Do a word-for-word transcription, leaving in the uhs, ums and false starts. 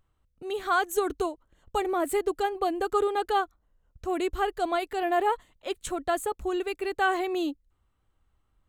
मी हात जोडतो, पण माझे दुकान बंद करू नका. थोडीफार कमाई करणारा एक छोटासा फूल विक्रेता आहे मी.